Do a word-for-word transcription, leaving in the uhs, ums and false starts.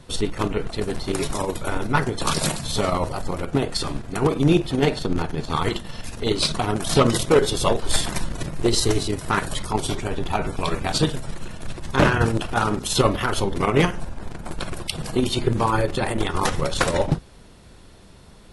the conductivity of uh, magnetite, so I thought I'd make some. Now what you need to make some magnetite is um, some spirits of salts. This is in fact concentrated hydrochloric acid, and um, some household ammonia. These you can buy at any hardware store.